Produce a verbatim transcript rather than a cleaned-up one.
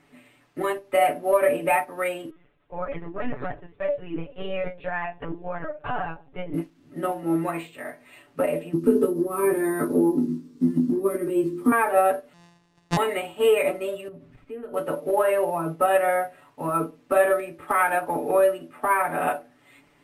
Once that water evaporates, or in the winter months especially, the air dries the water up, then no more moisture. But if you put the water or water-based product on the hair and then you seal it with the oil or butter or a buttery product or oily product,